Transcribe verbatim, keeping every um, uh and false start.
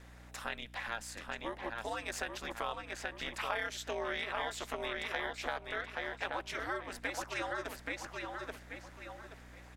tiny passage. Tiny we're, we're pulling essentially from the entire story and also from the entire chapter. And what you heard was basically only the basically only the basically only the